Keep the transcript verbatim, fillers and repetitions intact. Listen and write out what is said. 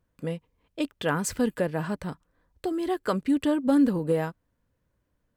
میں ایک ٹرانسفر کر رہا تھا تو میرا کمپیوٹر بند ہو گیا۔